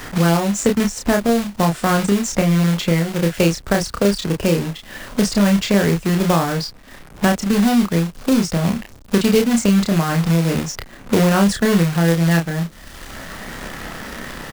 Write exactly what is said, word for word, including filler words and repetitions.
"Well," said Missus Pepper, while Phronsie, standing in a chair with her face pressed close to the cage, was towing Cherry through the bars. "Not to be hungry, please don't." But she didn't seem to mind in the least, but went on screaming harder than ever.